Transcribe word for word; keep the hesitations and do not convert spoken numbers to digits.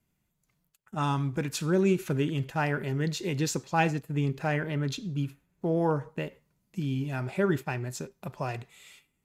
Um, but it's really for the entire image. It just applies it to the entire image before the, the um, hair refinement's applied.